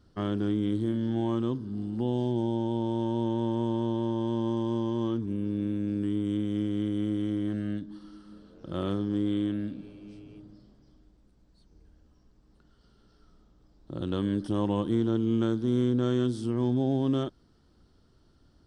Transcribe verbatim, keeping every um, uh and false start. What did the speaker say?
عليهم ولا الضالين آمين. ألم تر إلى الذين يزعمون